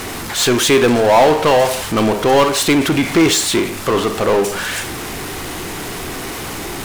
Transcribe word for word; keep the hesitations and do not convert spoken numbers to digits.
Se usedemo v avto, na motor, s tem tudi pešci pravzaprav